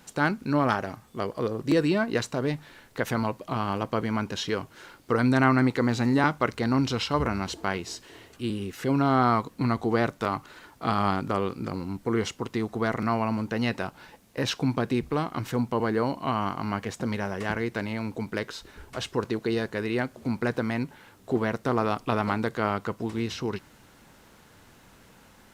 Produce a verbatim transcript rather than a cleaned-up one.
Estan no a l'ara, el dia a dia ja està bé que fem el, uh, la pavimentació, però hem d'anar una mica més enllà perquè no ens sobren espais i fer una, una coberta uh, del, d'un poliesportiu cobert nou a la muntanyeta és compatible amb fer un pavelló uh, amb aquesta mirada llarga i tenir un complex esportiu que ja quedaria completament coberta la, de, la demanda que, que pugui sorgir.